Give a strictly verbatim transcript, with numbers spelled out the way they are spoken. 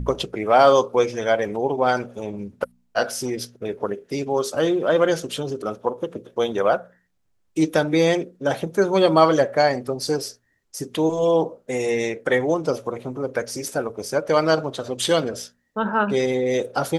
coche privado, puedes llegar en urban, en taxis, eh, colectivos. Hay, hay varias opciones de transporte que te pueden llevar. Y también la gente es muy amable acá, entonces si tú eh, preguntas, por ejemplo, al taxista, lo que sea, te van a dar muchas opciones. Ajá. Que a fin